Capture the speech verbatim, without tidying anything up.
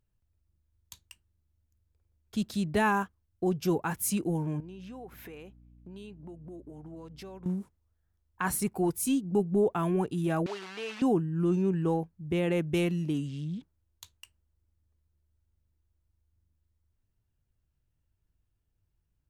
Kìkìdá òjò àti oòrùn ni yóò fẹ́ ní gbogbo òru Ọjọ́rú, àsìkò tí gbogbo àwọn ìyàwó ilé yóò lóyún lọ bẹ̀rẹ̀bẹ̀ lèyí.